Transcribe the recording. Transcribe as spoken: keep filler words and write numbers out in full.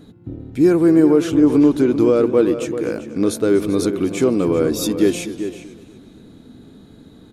Первыми вошли внутрь два арбалетчика, наставив на заключенного сидящий...